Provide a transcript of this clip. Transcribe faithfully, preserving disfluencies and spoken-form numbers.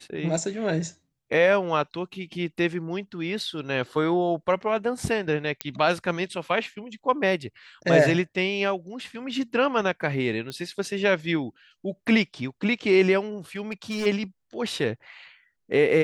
sei. Massa demais. É um ator que, que teve muito isso, né? Foi o próprio Adam Sandler, né? Que basicamente só faz filme de comédia. Mas ele É. tem alguns filmes de drama na carreira. Eu não sei se você já viu o Clique. O Clique, ele é um filme que ele, poxa, é,